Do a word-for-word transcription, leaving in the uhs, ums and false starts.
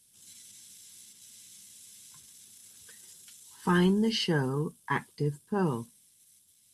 Find the show Active Pearl.